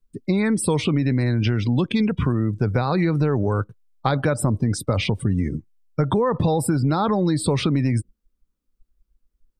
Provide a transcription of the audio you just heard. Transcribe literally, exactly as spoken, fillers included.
and social media managers looking to prove the value of their work, I've got something special for you. Agorapulse is not only social media